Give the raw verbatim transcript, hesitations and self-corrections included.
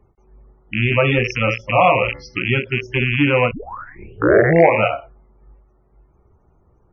Не боясь расправы, студент экспериментировал года.